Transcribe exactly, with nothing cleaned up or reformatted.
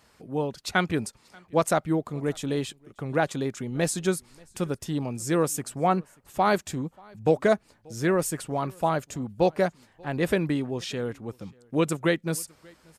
world champions. WhatsApp your congratulation, congratulatory messages to the team on zero six one five two Boka, zero six one five two Boka, and F N B will share it with them. Words of greatness